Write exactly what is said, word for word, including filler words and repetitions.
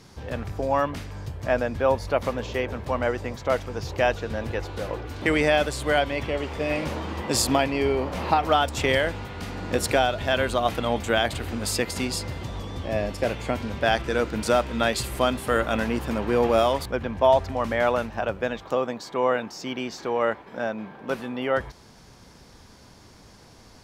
and form, and then build stuff from the shape and form. Everything starts with a sketch and then gets built. Here we have, this is where I make everything. This is my new hot rod chair. It's got headers off an old dragster from the sixties. And it's got a trunk in the back that opens up, a nice fun for underneath in the wheel wells. Lived in Baltimore, Maryland, had a vintage clothing store and C D store, and lived in New York